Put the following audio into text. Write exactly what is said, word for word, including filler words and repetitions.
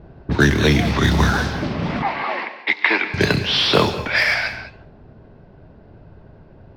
Relieved we were. It could have been so bad.